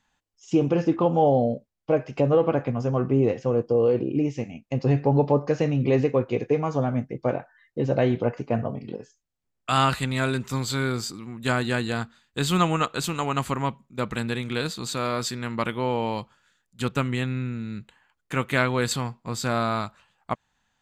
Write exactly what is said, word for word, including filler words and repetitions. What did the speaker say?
siempre estoy como practicándolo para que no se me olvide, sobre todo el listening. Entonces pongo podcast en inglés de cualquier tema solamente para estar ahí practicando mi inglés. Ah, genial, entonces ya, ya, ya. Es una buena, es una buena forma de aprender inglés, o sea, sin embargo, yo también creo que hago eso, o sea,